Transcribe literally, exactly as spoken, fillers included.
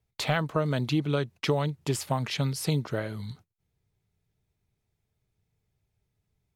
temporomandibular joint dysfunction syndrome.